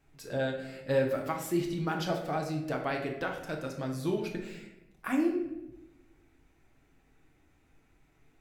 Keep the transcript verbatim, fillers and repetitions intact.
Äh, äh, was sich die Mannschaft quasi dabei gedacht hat, dass man so spielt. Ein